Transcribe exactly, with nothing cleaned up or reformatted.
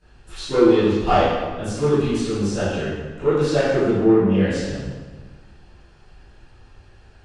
slowly at his pipe, and split a piece from the center, toward the sector of the board nearest him.